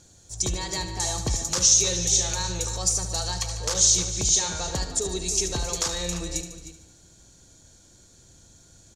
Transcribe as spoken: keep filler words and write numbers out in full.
ندم پیام مشکل میشم، من میخواستم فقط باشی پیشم، فقط تو بودی که برام مهم بودی.